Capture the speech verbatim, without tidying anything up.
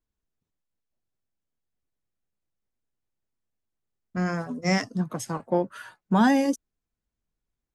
うん、ね、なんかさ、こう、前